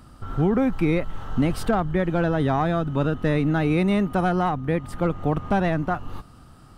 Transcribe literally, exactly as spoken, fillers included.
ಹುಡುಕಿ ನೆಕ್ಸ್ಟ್ ಅಪ್ಡೇಟ್ಗಳೆಲ್ಲ ಯಾವ್ಯಾವ್ದು ಬರುತ್ತೆ, ಇನ್ನು ಏನೇನು ಥರ ಎಲ್ಲ ಅಪ್ಡೇಟ್ಸ್ಗಳು ಕೊಡ್ತಾರೆ ಅಂತ